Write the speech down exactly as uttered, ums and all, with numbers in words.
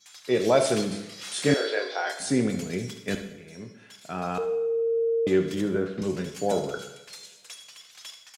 it lessened Skinner's impact, seemingly, in the game. Uh, you view this moving forward?